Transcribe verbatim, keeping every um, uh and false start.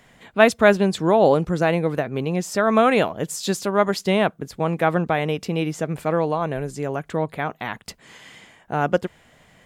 Vice President's role in presiding over that meeting is ceremonial. It's just a rubber stamp. It's one governed by an eighteen eighty-seven federal law known as the Electoral Count Act. Uh, but the